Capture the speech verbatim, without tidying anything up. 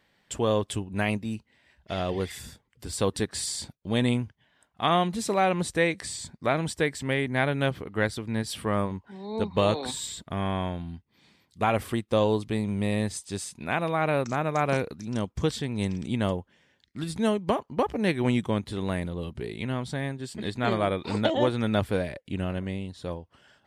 twelve to ninety, uh, with the Celtics winning. Um, just a lot of mistakes, a lot of mistakes made. Not enough aggressiveness from mm-hmm. the Bucks. Um, a lot of free throws being missed. Just not a lot of, not a lot of, you know, pushing and you know, you know, bump bump a nigga when you go into the lane a little bit. You know what I'm saying? Just it's not a lot of, it wasn't enough of that. You know what I mean? So,